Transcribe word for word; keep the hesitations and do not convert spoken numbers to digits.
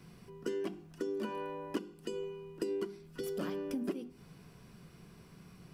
It's black and thick.